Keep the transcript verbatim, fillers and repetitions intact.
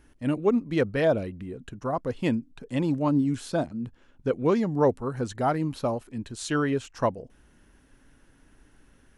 and it wouldn't be a bad idea to drop a hint to anyone you send that William Roper has got himself into serious trouble.